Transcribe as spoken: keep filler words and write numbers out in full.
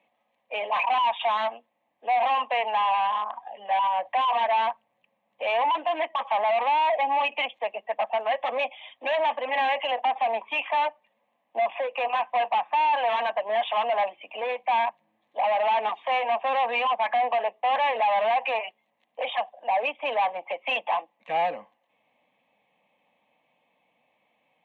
eh, las rayan, le rompen la, la cámara, eh, un montón de cosas. La verdad es muy triste que esté pasando esto. A mí no es la primera vez que le pasa a mis hijas, no sé qué más puede pasar, le van a terminar llevando la bicicleta, la verdad no sé. Nosotros vivimos acá en Colectora y la verdad que ellas la bici la necesitan. Claro.